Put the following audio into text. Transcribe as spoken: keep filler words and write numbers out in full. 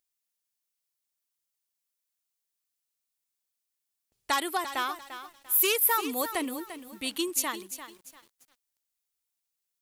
తరువాత సీసా మూతను బిగించాలి.